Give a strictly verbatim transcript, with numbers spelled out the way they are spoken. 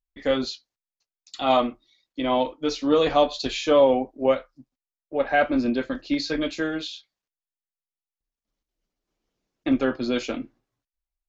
because um, you know, this really helps to show what what happens in different key signatures in third position.